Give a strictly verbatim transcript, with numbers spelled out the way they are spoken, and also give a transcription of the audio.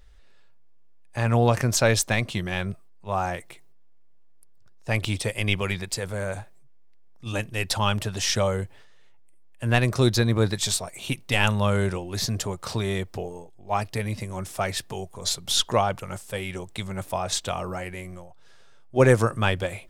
And all I can say is thank you, man. Like, thank you to anybody that's ever lent their time to the show. And that includes anybody that's just like hit download or listened to a clip or liked anything on Facebook or subscribed on a feed or given a five-star rating or whatever it may be.